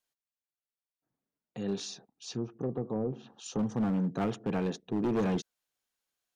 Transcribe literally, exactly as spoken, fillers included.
Els seus protocols són fonamentals per a l'estudi de la història.